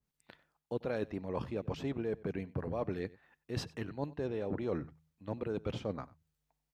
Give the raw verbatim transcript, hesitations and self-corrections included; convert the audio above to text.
Otra etimología posible, pero improbable, es el monte de Auriol, nombre de persona.